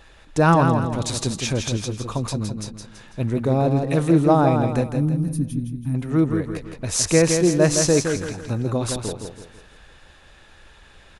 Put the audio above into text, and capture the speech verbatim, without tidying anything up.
down on the Protestant churches of the continent, and regarded every line of that liturgy and rubric as scarcely less sacred than the Gospel.